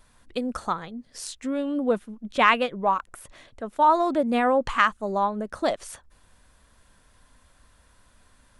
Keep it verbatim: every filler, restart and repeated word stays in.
incline, strewn with jagged rocks, to follow the narrow path along the cliffs.